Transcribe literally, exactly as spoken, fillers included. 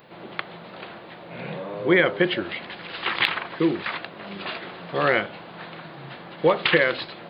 We have pictures. Cool. All right. What test